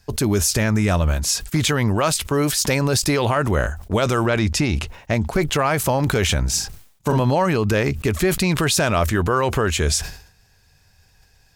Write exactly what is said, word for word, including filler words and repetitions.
to withstand the elements, featuring rust-proof stainless steel hardware, weather-ready teak, and quick-dry foam cushions. For Memorial Day, get fifteen percent off your Burrow purchase